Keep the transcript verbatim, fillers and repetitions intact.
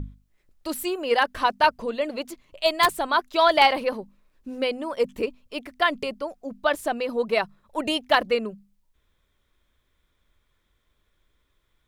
ਤੁਸੀਂ ਮੇਰਾ ਖਾਤਾ ਖੋਲ੍ਹਣ ਵਿੱਚ ਇੰਨਾ ਸਮਾਂ ਕਿਉਂ ਲੈ ਰਹੇ ਹੋ? ਮੈਨੂੰ ਇੱਥੇ ਇੱਕ ਘੰਟੇ ਤੋਂ ਉੱਪਰ ਸਮੇਂ ਹੋ ਗਿਆ ਉਡੀਕ ਕਰਦੇ ਨੂੰ!